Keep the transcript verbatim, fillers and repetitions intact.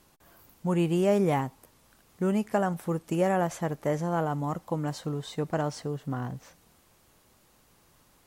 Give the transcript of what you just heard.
Moriria aïllat; l'únic que l'enfortia era la certesa de la mort com la solució per als seus mals.